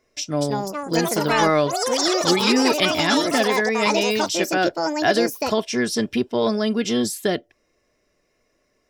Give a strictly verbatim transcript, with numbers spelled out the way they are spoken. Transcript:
lens of the world. Were you enamored at a very young age about other cultures and people and languages that